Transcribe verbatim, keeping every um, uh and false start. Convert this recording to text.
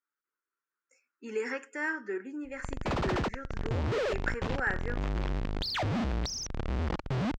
Il est recteur de l'université de Wurtzbourg et prévôt à Wurtzbourg.